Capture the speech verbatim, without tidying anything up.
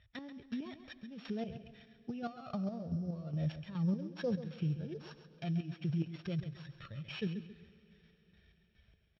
And yet, Miss Lake, we are all more or less cowards or deceivers, at least to the extent of suppression.